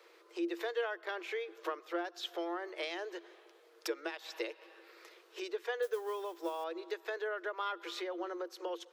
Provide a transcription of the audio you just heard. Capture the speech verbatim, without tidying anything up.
He defended our country from threats, foreign and domestic. He defended the rule of law, and he defended our democracy at one of its most